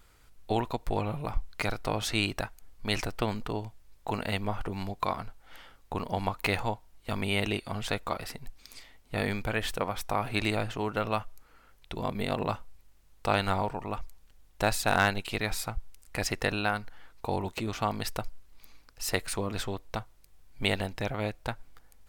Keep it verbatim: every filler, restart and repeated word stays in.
Ulkopuolella kertoo siitä, miltä tuntuu, kun ei mahdu mukaan, kun oma keho ja mieli on sekaisin, ja ympäristö vastaa hiljaisuudella, tuomiolla tai naurulla. Tässä äänikirjassa käsitellään koulukiusaamista, seksuaalisuutta, mielenterveyttä